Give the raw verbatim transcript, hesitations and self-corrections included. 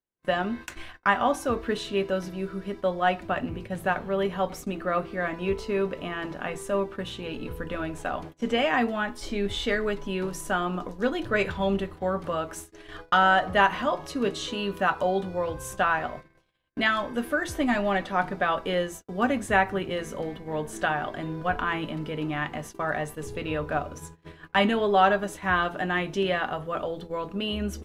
them. I also appreciate those of you who hit the like button because that really helps me grow here on YouTube, and I so appreciate you for doing so. Today I want to share with you some really great home decor books uh, that help to achieve that old world style. Now, the first thing I want to talk about is what exactly is old world style and what I am getting at as far as this video goes. I know a lot of us have an idea of what old world means.